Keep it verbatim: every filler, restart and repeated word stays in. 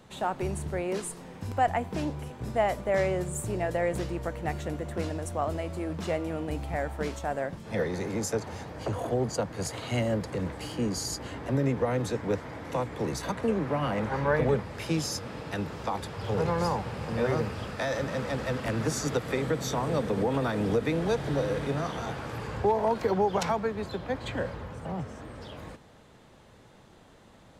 shopping sprees. But I think that there is, you know, there is a deeper connection between them as well, and they do genuinely care for each other. Here, he, he says he holds up his hand in peace, and then he rhymes it with thought police. How can you rhyme the word peace and thought police? I don't know. I'm you know? And, and, and, and, and this is the favorite song of the woman I'm living with, you know? Well, okay, well, but how big is the picture? Oh.